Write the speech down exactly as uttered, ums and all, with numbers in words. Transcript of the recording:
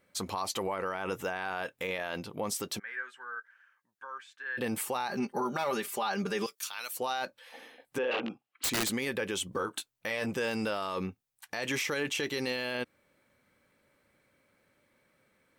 some pasta water out of that. And once the tomatoes were bursted and flattened, or not really flattened, but they look kind of flat, then, excuse me, I just burped. And then um, add your shredded chicken in.